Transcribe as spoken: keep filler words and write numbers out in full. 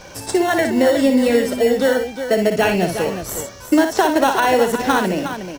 two hundred million years older than the dinosaurs. Let's talk about Iowa's economy.